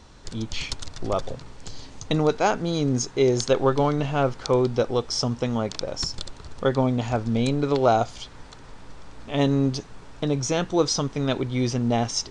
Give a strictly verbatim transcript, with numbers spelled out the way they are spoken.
each level. And what that means is that we're going to have code that looks something like this. We're going to have main to the left, and an example of something that would use a nest